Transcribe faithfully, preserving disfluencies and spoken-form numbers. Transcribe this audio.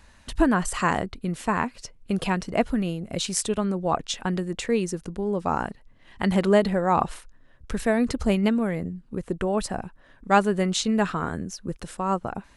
Tpanas had, in fact, encountered Eponine as she stood on the watch under the trees of the boulevard, and had led her off, preferring to play Nemorin with the daughter rather than Schinderhannes with the father.